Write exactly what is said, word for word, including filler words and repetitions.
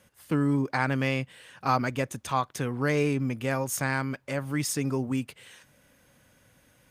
through anime. Um, I get to talk to Ray, Miguel, Sam every single week.